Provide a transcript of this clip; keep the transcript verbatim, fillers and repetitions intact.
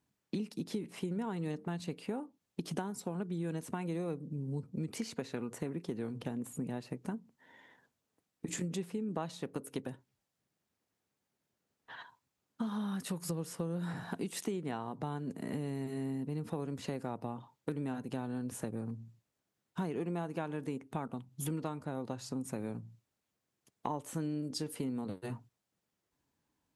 İlk iki filmi aynı yönetmen çekiyor. İkiden sonra bir yönetmen geliyor ve mü- müthiş başarılı. Tebrik ediyorum kendisini gerçekten. Üçüncü film başyapıt gibi. Aa, çok zor soru. Üç değil ya. Ben eee, benim favorim şey galiba. Ölüm Yadigarları'nı seviyorum. Hayır, Ölüm Yadigarları değil. Pardon. Zümrüt Anka Yoldaşları'nı seviyorum. Altıncı film oluyor.